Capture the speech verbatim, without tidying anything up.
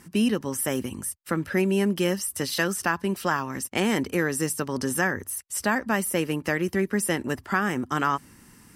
Beatable savings, from premium gifts to show-stopping flowers and irresistible desserts. Start by saving thirty-three percent with Prime on all